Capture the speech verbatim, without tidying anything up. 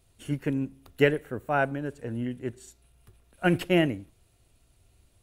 he can get it for five minutes, and you, it's uncanny.